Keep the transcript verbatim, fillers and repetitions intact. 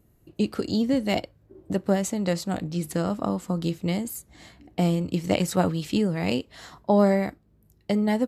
it could either that the person does not deserve our forgiveness, and if that is what we feel, right? Or another